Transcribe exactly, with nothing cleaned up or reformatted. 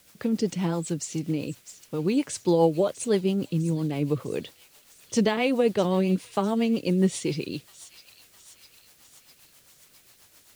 Welcome to Tales of Sydney, where we explore what's living in your neighbourhood. Today we're going farming in the city.